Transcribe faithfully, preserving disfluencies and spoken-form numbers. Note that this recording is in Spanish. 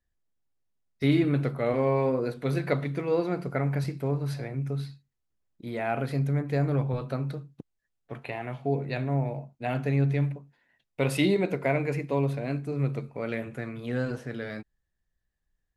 Sí, me tocó, después del capítulo dos me tocaron casi todos los eventos y ya recientemente ya no lo juego tanto porque ya no juego, ya no, ya no he tenido tiempo. Pero sí, me tocaron casi todos los eventos, me tocó el evento de Midas, el evento